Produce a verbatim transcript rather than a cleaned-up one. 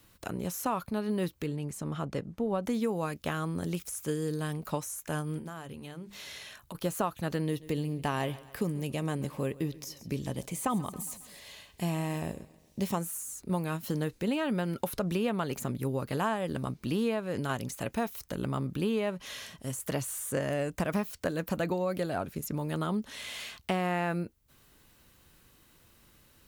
Jag saknade en utbildning som hade både yogan, livsstilen, kosten, näringen. Och jag saknade en utbildning där kunniga människor utbildade tillsammans. Eh, det fanns många fina utbildningar, men ofta blev man liksom yogalärare eller man blev näringsterapeut eller man blev stressterapeut eller pedagog eller ja, det finns ju många namn. Eh,